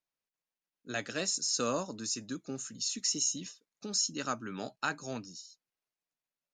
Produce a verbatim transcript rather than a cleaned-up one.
La Grèce sort de ces deux conflits successifs considérablement agrandie.